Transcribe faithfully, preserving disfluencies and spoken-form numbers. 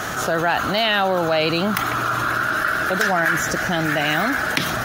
So right now we're waiting for the worms to come down.